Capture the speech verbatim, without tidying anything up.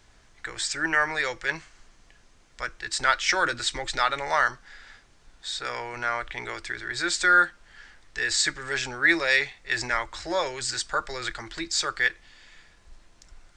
It goes through normally open, but it's not shorted. The smoke's not an alarm. So now it can go through the resistor. This supervision relay is now closed. This purple is a complete circuit.